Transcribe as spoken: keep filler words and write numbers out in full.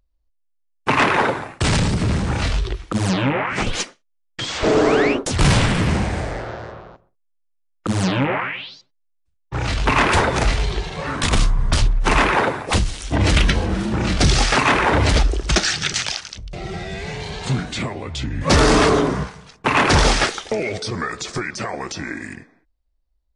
Fatality. Ultimate fatality.